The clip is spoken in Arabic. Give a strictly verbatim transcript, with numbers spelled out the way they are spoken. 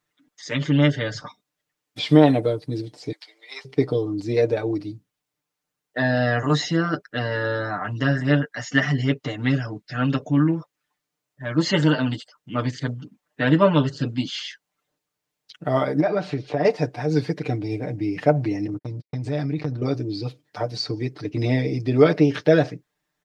تسعين في المية فهي صح. اشمعنى بقى في نسبة تسعين في المية؟ ايه الثقة الزيادة أوي دي؟ آه روسيا آه عندها غير الأسلحة اللي هي بتعملها والكلام ده كله. آه روسيا غير أمريكا، ما بتخبي تقريبا، ما بتخبيش. اه لا، بس ساعتها الاتحاد السوفيتي كان بي- بيخبي، يعني ما كان كان زي أمريكا دلوقتي بالظبط، الاتحاد السوفيتي، لكن هي دلوقتي اختلفت.